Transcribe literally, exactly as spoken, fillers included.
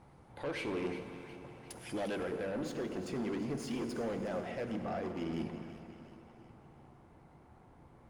partially flooded right there. I'm just going to continue it. You can see it's going down heavy by the